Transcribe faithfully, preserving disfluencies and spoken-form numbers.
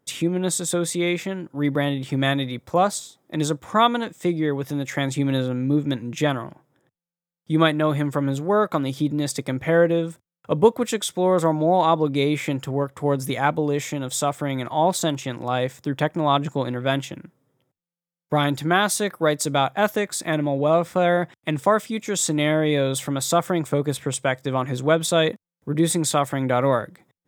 Humanist Association, rebranded Humanity Plus, and is a prominent figure within the transhumanism movement in general. You might know him from his work on The Hedonistic Imperative, a book which explores our moral obligation to work towards the abolition of suffering in all sentient life through technological intervention. Brian Tomasic writes about ethics, animal welfare, and far future scenarios from a suffering-focused perspective on his website, reducing suffering dot org.